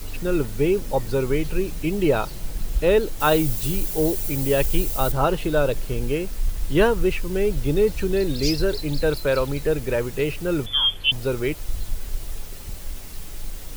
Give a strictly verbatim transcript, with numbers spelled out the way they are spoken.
National wave observatory India L I ji O India की आधारशिला रखेंगे। यह विश्व में गिने चुने लेज़र इंटरफेरोमीटर ग्रेविटेशनल ऑब्जर्वेट